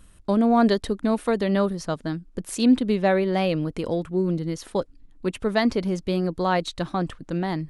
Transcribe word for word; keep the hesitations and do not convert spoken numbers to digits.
Onawandah took no further notice of them, but seemed to be very lame with the old wound in his foot, which prevented his being obliged to hunt with the men.